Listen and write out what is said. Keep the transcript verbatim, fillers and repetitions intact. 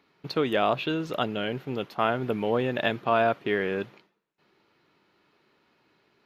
Environmental yachts are known from the time of the Mauryan Empire period.